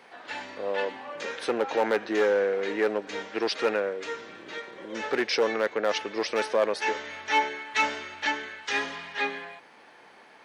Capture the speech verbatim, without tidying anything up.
crne komedije, jednog društvene priče o nekoj našoj društvenoj stvarnosti.